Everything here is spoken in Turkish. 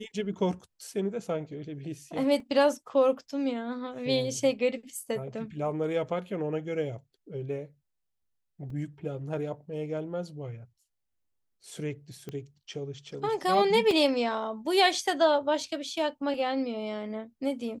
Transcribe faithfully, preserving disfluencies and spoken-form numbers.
deyince bir korkuttu seni de sanki öyle bir hissiyat. Evet biraz korktum ya. Bir Hmm. şey garip Sanki hissettim. planları yaparken ona göre yaptım. Öyle büyük planlar yapmaya gelmez bu hayat. Sürekli sürekli çalış çalış. Kanka ama Ya ne bir bileyim ya. Bu yaşta da başka bir şey aklıma gelmiyor yani. Ne diyeyim?